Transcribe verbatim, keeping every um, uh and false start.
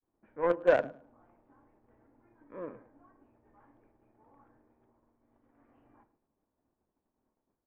Really good. Mm.